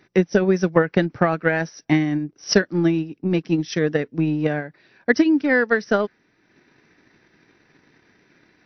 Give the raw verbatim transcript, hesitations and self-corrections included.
it's always a work in progress, and certainly making sure that we are, are taking care of ourselves.